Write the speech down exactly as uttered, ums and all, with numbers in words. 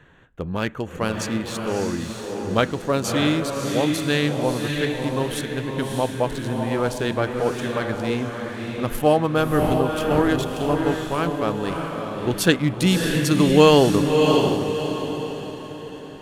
The Michael Franzese story. Michael Franzese, once named one of the fifty most significant mob bosses in the U S A by Fortune magazine, and a former member of the notorious Colombo crime family, will take you deep into the world of